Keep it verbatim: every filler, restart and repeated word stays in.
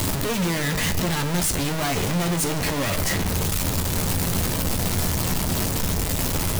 figure that I must be right, and that is incorrect.